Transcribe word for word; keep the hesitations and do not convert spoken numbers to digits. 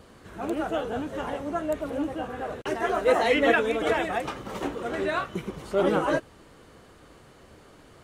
उधर